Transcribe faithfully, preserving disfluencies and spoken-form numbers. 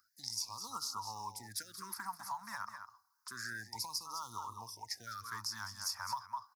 以前那个时候就是交通非常不方便啊，就是不像现在有什么火车呀、飞机啊，以前嘛。